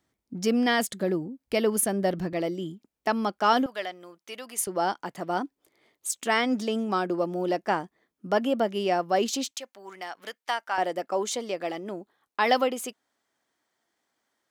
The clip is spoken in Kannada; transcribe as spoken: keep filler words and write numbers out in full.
ಜಿಮ್ನಾಸ್ಟ್‌ಗಳು ಕೆಲವು ಸಂದರ್ಭಗಳಲ್ಲಿ ತಮ್ಮ ಕಾಲುಗಳನ್ನು ತಿರುಗಿಸುವ ಅಥವಾ ಸ್ಟ್ರ್ಯಾಡ್ಲಿಂಗ್ ಮಾಡುವ ಮೂಲಕ ಬಗೆಬಗೆಯ ವೈಶಿಷ್ಟ್ಯಪೂರ್ಣ ವೃತ್ತಾಕಾರದ ಕೌಶಲ್ಯಗಳನ್ನು ಅಳವಡಿಸಿಕೊಳ್ಳುತ್ತಾರೆ.